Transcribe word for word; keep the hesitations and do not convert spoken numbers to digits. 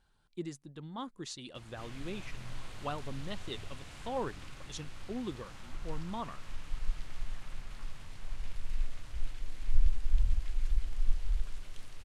It is the democracy of valuation, while the method of authority is an oligarchy or monarchy.